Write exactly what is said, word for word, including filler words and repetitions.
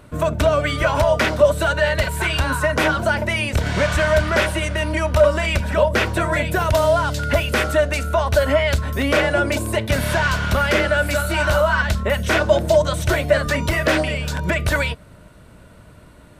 For glory or hope, closer than it seems. In times like these, richer in mercy than you believe. Your victory, double up, haste to these faulted hands. The enemy sick inside, my enemies see the light and tremble for the strength that's been given me. Victory.